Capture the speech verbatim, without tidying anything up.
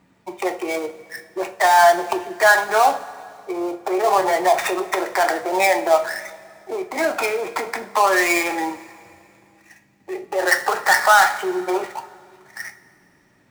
que, que lo está necesitando, eh, pero bueno, en absoluto lo están reteniendo. Eh, creo que este tipo de, de, de respuestas fáciles